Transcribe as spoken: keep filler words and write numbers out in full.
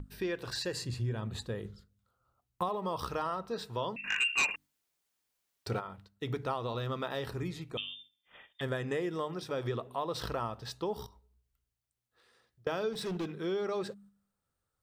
veertig sessies hieraan besteed. Allemaal gratis, want... Uiteraard, ik betaalde alleen maar mijn eigen risico. En wij Nederlanders, wij willen alles gratis, toch? Duizenden euro's